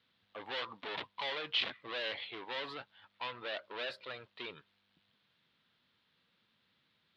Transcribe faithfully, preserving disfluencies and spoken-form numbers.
Wartburg College, where he was on the wrestling team.